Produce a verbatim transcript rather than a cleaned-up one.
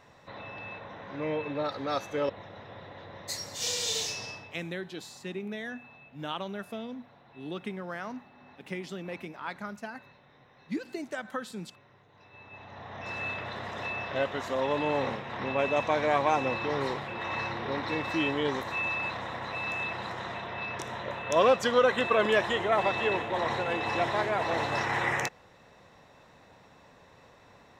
No, not, not still. And they're just sitting there, not on their phone, looking around, occasionally making eye contact. You think that person's... É, pessoal, não, não vai dar pra gravar não, porque eu, eu não tenho firmeza. Rolando, segura aqui pra mim aqui, grava aqui, colocando aí, já tá gravando. Né?